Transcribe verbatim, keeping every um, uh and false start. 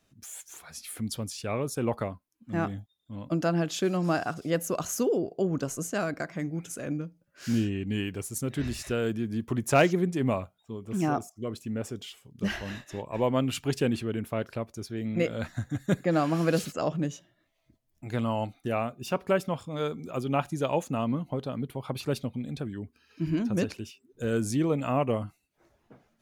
weiß ich, fünfundzwanzig Jahre ist ja locker. Ja. ja. Und dann halt schön nochmal, ach, jetzt so, ach so, oh, das ist ja gar kein gutes Ende. Nee, nee, das ist natürlich, die, die Polizei gewinnt immer. So, das ja. ist, glaube ich, die Message davon. So, aber man spricht ja nicht über den Fight Club, deswegen. Nee. Äh, genau, machen wir das jetzt auch nicht. Genau, ja. Ich habe gleich noch, äh, also nach dieser Aufnahme, heute am Mittwoch, habe ich gleich noch ein Interview. Mhm, tatsächlich. Äh, Zeal and Ardor.